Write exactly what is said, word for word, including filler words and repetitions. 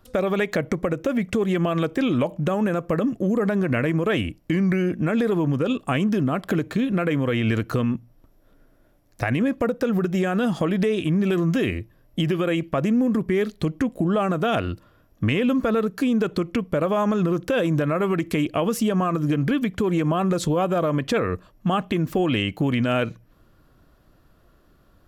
பரவலை கட்டுப்படுத்த விக்டோரிய மாநிலத்தில் லாக்டவுன் எனப்படும் ஊரடங்கு நடைமுறை இன்று நள்ளிரவு முதல் ஐந்து நாட்களுக்கு நடைமுறையில் இருக்கும். தனிமைப்படுத்தல் விடுதியான ஹாலிடே இன்னிலிருந்து இதுவரை பதிமூன்று பேர் தொற்றுக்குள்ளானதால் மேலும் பலருக்கு இந்த தொற்று பரவாமல் நிறுத்த இந்த நடவடிக்கை அவசியமானது என்று விக்டோரிய மாநில சுகாதார அமைச்சர் மார்ட்டின் ஃபோலே கூறினார்.